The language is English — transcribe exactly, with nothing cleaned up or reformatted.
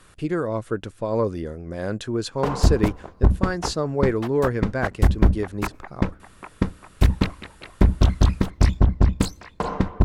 Peter offered to follow the young man to his home city and find some way to lure him back into McGivney's power.